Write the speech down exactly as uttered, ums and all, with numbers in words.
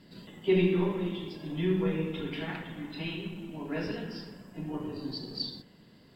giving York Regions a new way to attract and retain more residents and more businesses.